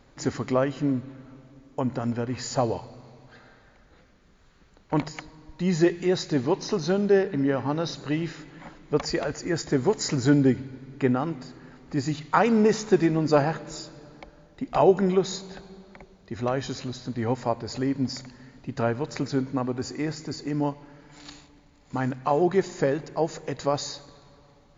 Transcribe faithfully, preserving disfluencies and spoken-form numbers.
zu vergleichen und dann werde ich sauer. Und diese erste Wurzelsünde im Johannesbrief wird sie als erste Wurzelsünde genannt, die sich einnistet in unser Herz. Die Augenlust, die Fleischeslust und die Hoffart des Lebens, die drei Wurzelsünden. Aber das erste ist immer, mein Auge fällt auf etwas,